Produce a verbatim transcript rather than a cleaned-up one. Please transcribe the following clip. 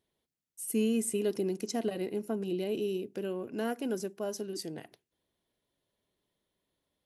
Sí, sí, lo tienen que charlar en, en familia y, pero nada que no se pueda solucionar.